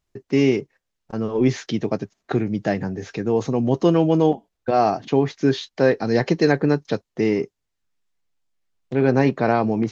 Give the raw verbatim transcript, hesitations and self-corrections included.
て、あの、ウイスキーとかで作るみたいなんですけど、その元のものが消失した、あの、焼けてなくなっちゃって、それがないから、もう店